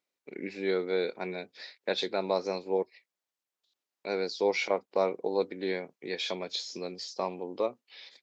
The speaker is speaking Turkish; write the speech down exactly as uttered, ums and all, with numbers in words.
Üzüyor ve, hani, gerçekten bazen zor Evet, zor şartlar olabiliyor yaşam açısından İstanbul'da.